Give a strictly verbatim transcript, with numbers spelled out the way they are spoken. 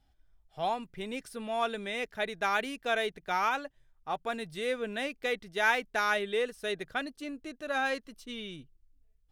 हम फीनिक्स मॉलमे खरीदारी करैत काल अपन जेब नहि कटि जाय ताहि लेल सदिखन चिन्तित रहैत छी।